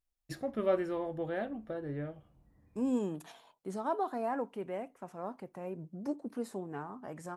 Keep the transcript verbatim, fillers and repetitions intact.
Est-ce qu'on peut voir des aurores boréales ou pas d'ailleurs? Hmm. Les aurores boréales au Québec, il va falloir que tu ailles beaucoup plus au nord. Exemple,